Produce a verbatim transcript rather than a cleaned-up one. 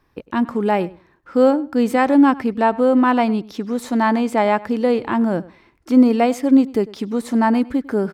आंखौलाय, हो गैजा रोङाखैब्लाबो मालायनि खिबु सुनानै जायाखैलै आङो, दिनैलाय सोरनिथो खिबु सुनानै फैखो